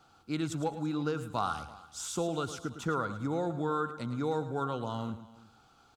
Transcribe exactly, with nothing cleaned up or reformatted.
It is what we live by. Sola Scriptura, your word and your word alone.